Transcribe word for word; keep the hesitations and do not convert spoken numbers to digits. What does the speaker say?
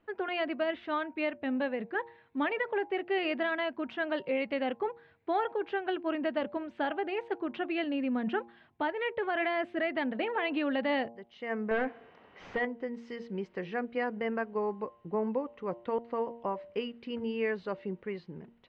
துணை அதிபர் Shawn pier பெம்பவிற்கு மனித குலத்திற்கு எதிரான குற்றங்கள் இழைத்ததற்கும் போர்க்குற்றங்கள் புரிந்ததற்கும் சர்வதேச குற்றவியல் நீதிமன்றம் பதினெட்டு வருட சிறை தண்டனை வழங்கியுள்ளது. The chamber sentences Mister Jean-Pierre Bemba Gombo to a total of eighteen years of imprisonment.